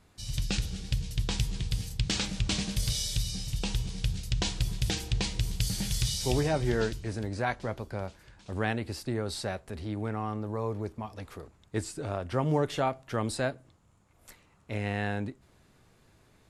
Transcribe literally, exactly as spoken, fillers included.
What we have here is an exact replica of Randy Castillo's set that he went on the road with Motley Crue. It's a drum workshop drum set, and